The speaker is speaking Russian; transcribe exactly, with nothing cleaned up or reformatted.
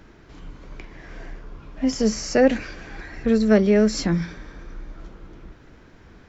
ссср развалился